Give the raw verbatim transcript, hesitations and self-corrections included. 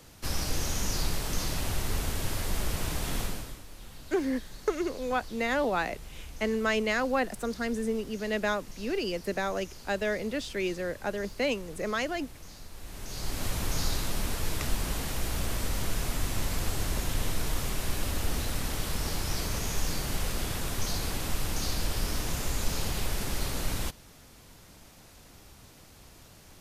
What now what? And my now what sometimes isn't even about beauty. It's about like other industries or other things. Am I like